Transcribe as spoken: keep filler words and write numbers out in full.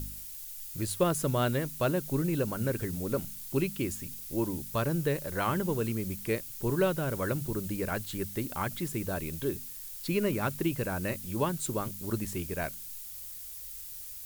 விசுவாசமான பல குறுநில மன்னர்கள் மூலம் புலிகேசி ஒரு பரந்த இராணுவ வலிமை மிக்க பொருளாதார வளம் பொருந்திய இராச்சியத்தை ஆட்சி செய்தார் என்று சீன யாத்ரீகரான யுவான்சுவாங் உறுதி செய்கிறார்.